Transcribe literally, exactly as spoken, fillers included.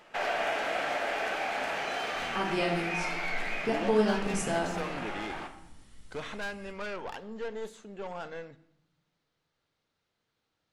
백성들이 그 하나님을 완전히 순종하는